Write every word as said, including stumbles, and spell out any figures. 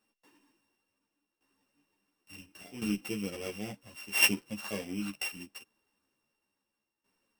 Il projetait vers l'avant un faisceau infrarouge qui luttait.